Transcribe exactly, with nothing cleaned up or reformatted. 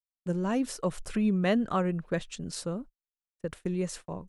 "The lives of three men are in question, sir," said Phileas Fogg.